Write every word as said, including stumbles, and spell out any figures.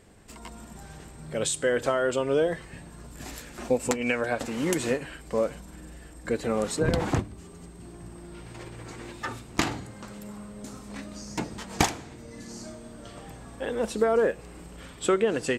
Got a spare tires under there. Hopefully you never have to use it, but good to know it's there. And that's about it. So again, it's a